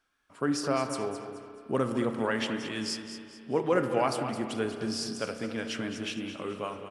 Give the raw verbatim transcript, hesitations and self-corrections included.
pre-starts or whatever the operation is, what, what advice would you give to those businesses that are thinking of transitioning over